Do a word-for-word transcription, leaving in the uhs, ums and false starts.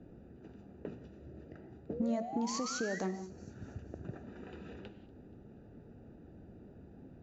Нет, не соседа.